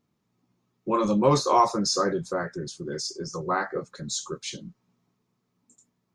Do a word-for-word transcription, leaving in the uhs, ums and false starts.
One of the most often cited factors for this is the lack of conscription.